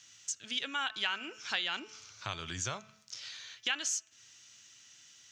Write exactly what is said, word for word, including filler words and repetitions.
Wie immer Jan. Hi Jan. Hallo Lisa. Jan, es